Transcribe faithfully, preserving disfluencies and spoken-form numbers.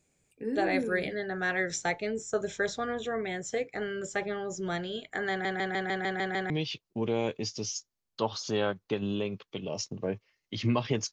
that I've Ooh. written in a matter of seconds. So the first one was romantic, and then the second one was money, and then and and and and and and, and Mich oder ist es doch sehr gelenkbelastend? Weil ich mache jetzt